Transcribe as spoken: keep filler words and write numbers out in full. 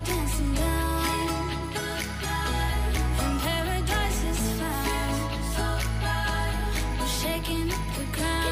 dancing down, and paradise is found. We're shaking up the ground.